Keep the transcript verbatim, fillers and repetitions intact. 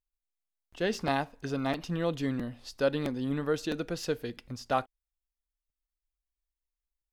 Jace Nath is a nineteen-year-old junior studying at the University of the Pacific in Stockton.